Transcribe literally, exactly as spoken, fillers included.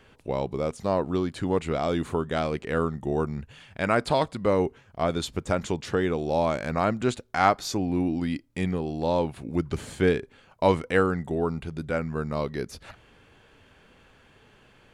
well, but that's not really too much value for a guy like Aaron Gordon. And I talked about uh, this potential trade a lot, and I'm just absolutely in love with the fit of Aaron Gordon to the Denver Nuggets.